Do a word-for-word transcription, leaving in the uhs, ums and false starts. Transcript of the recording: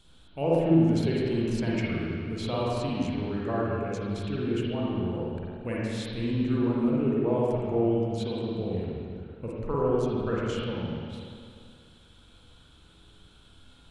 All through the sixteenth century, the South Seas were regarded as a mysterious wonderworld, whence Spain drew unlimited wealth of gold and silver bullion, of pearls and precious stones.